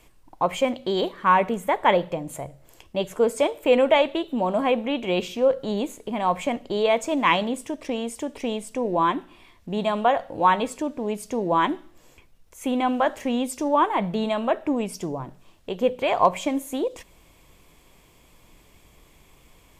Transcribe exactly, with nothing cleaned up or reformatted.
Option A, heart is the correct answer. Next question, phenotypic monohybrid ratio is, এখানে option A আছে nine is to three is to three is to one, B number one is to two is to one, C number three is to one R D number two is to one. এক্ষেত্রে option C